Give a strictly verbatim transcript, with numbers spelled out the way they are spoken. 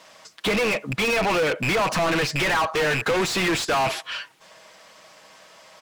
getting, being able to be autonomous, get out there, go see your stuff,